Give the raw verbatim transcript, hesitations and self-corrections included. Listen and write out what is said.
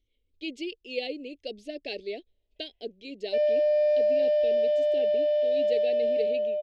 ਕਿ ਜੇ ਏ ਆਈ ਨੇ ਕਬਜ਼ਾ ਕਰ ਲਿਆ ਤਾਂ ਅੱਗੇ ਜਾ ਕੇ ਅਧਿਆਪਨ ਵਿੱਚ ਸਾਡੀ ਕੋਈ ਜਗ੍ਹਾ ਨਹੀਂ ਰਹੇਗੀ।